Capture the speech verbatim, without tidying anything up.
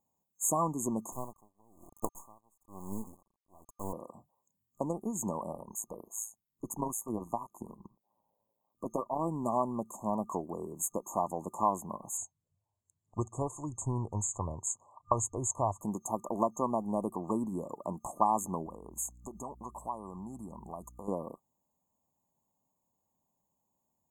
Sound is a mechanical wave that travels through a medium, like air, and there is no air in space. It's mostly a vacuum. But there are non-mechanical waves that travel the cosmos. With carefully tuned instruments, our spacecraft can detect electromagnetic radio and plasma waves that don't require a medium like air.